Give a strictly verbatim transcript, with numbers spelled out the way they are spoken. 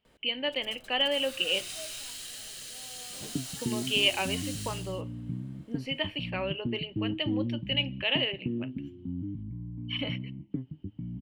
tiende a tener cara de lo que es. Como que a veces cuando... No sé si te has fijado, los delincuentes muchos tienen cara de delincuentes.